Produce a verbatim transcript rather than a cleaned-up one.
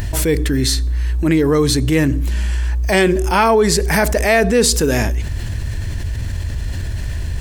victories when he arose again. And I always have to add this to that.